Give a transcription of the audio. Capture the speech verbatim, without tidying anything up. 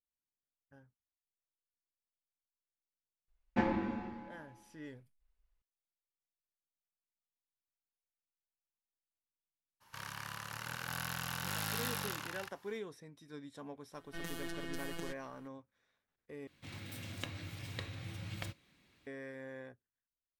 Eh, eh, sì. Ma pure io sen- in realtà pure io ho sentito, diciamo, questa cosa qui del cardinale coreano. E,